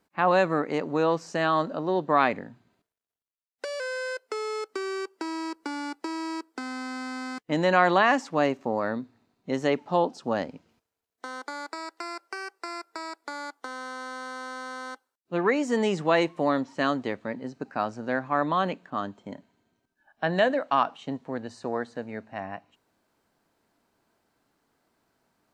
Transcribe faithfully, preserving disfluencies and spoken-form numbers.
However, it will sound a little brighter. And then our last waveform is a pulse wave. The reason these waveforms sound different is because of their harmonic content. Another option for the source of your patch